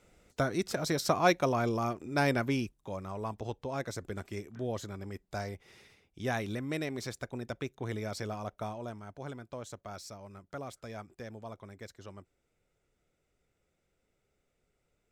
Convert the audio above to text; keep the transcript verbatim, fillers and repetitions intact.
Itse asiassa aika lailla näinä viikkoina ollaan puhuttu aikaisempinakin vuosina nimittäin jäille menemisestä, kun niitä pikkuhiljaa siellä alkaa olemaan. Ja puhelimen toisessa päässä on pelastaja Teemu Valkonen Keski-Suomen